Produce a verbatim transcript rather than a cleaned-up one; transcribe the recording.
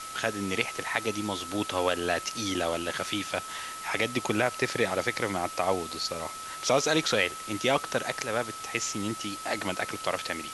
خد ان ريحة الحاجة دي مظبوطة ولا تقيلة ولا خفيفة. الحاجات دي كلها بتفرق على فكرة مع التعود الصراحة. بس عاوز اسألك سؤال، انت ايه اكتر اكلة بقى بتحسي ان انت اجمد اكل بتعرفي تعمليه؟